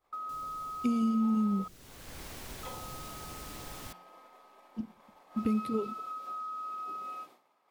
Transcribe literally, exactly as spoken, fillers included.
えー、勉強